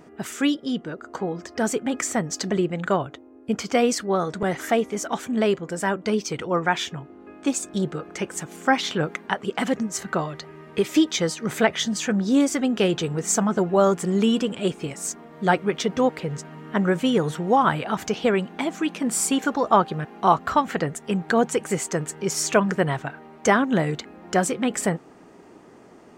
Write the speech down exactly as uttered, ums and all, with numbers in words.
a free ebook called Does It Make Sense to Believe in God? In today's world where faith is often labelled as outdated or irrational, this ebook takes a fresh look at the evidence for God. It features reflections from years of engaging with some of the world's leading atheists, like Richard Dawkins, and reveals why, after hearing every conceivable argument, our confidence in God's existence is stronger than ever. Download Does It Make Sense?